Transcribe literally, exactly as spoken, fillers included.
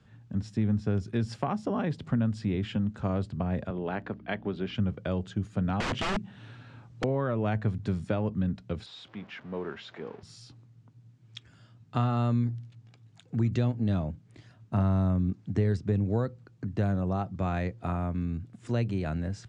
And Steven says, is fossilized pronunciation caused by a lack of acquisition of L two phonology or a lack of development of speech motor skills? Um, we don't know. Um, there's been work done a lot by um, Flegge on this,